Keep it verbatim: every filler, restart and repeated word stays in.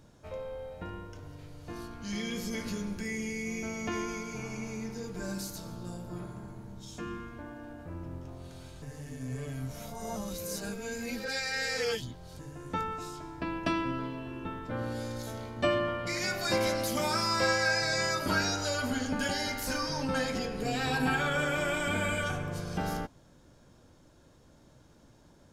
If we can be the best of lovers, what's everything? If we can try with every day to make it better.